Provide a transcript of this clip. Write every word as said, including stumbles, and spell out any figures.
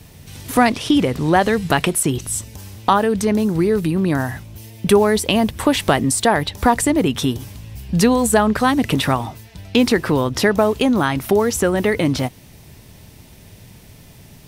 Front heated leather bucket seats. Auto-dimming rear view mirror. Doors and push-button start proximity key. Dual zone climate control. Intercooled turbo inline four-cylinder engine.